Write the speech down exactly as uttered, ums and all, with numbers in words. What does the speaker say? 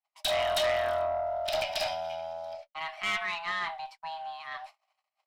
And I'm hammering on between the um,